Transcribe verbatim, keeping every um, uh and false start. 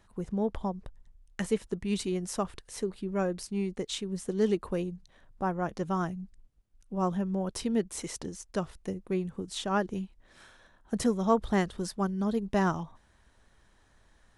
with more pomp, as if the beauty in soft silky robes knew that she was the Lily Queen by right divine, while her more timid sisters doffed their green hoods shyly, until the whole plant was one nodding bough.